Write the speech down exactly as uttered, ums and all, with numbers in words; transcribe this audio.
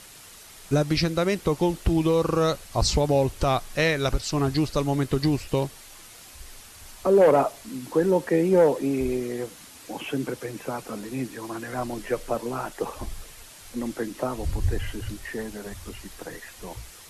l'avvicendamento con Tudor a sua volta è la persona giusta al momento giusto? Allora, quello che io eh, ho sempre pensato all'inizio, ma ne avevamo già parlato, non pensavo potesse succedere così presto.